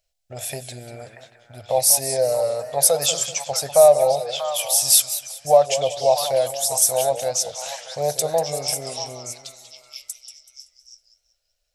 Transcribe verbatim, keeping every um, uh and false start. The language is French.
Le fait de de penser, heu, penser à des choses que tu pensais pas avant, sur ces choix que tu vas pouvoir faire et tout ça, c'est vraiment intéressant. Honnêtement, je je je